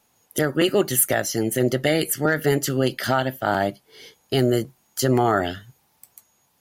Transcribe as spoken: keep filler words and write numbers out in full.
Their legal discussions and debates were eventually codified in the Gemara.